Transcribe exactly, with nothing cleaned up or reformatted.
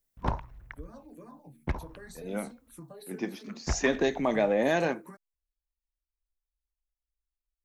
Vamos, vamos. Sou parceiro, é, sim. Sou parceiro. Senta aí com uma galera.